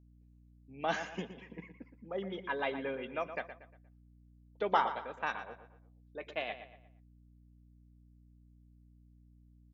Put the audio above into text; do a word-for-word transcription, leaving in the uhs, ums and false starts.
ไม่ไม่มีอะไรเลยนอกจากเจ้าบ่าวกับเจ้าสาวและแขก